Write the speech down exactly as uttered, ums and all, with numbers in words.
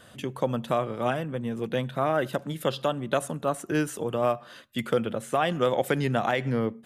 YouTube-Kommentare rein, wenn ihr so denkt, ha, ich habe nie verstanden, wie das und das ist oder wie könnte das sein, oder auch wenn ihr eine eigene